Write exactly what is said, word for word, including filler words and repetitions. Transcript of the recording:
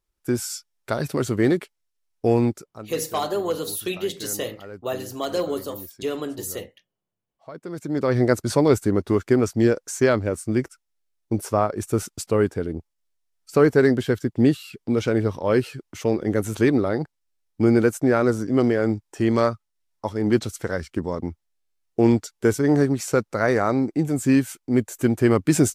das ist gar nicht mal so wenig. Und his father was of Swedish descent, while his mother was of German descent. Heute möchte ich mit euch ein ganz besonderes Thema durchgehen, das mir sehr am Herzen liegt. Und zwar ist das Storytelling. Storytelling beschäftigt mich und wahrscheinlich auch euch schon ein ganzes Leben lang. Nur in den letzten Jahren ist es immer mehr ein Thema, auch im Wirtschaftsbereich geworden. Und deswegen habe ich mich seit drei Jahren intensiv mit dem Thema Business